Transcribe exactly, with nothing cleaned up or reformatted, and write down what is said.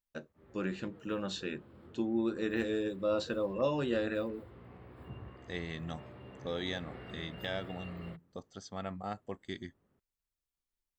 Por ejemplo, no sé, tú eres, vas a ser abogado o ya eres abogado. Eh, no, todavía no. Eh, ya como en dos, tres semanas más, porque